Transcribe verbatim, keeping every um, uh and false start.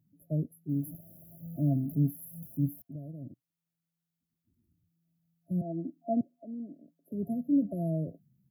approach these, um, these, these writings. Um, and, and so we're talking about